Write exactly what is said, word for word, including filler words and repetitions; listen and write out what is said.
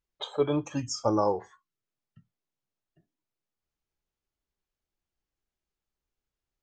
Für den Kriegsverlauf.